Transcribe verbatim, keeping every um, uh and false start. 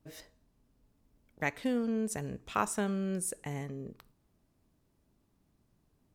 raccoons and possums and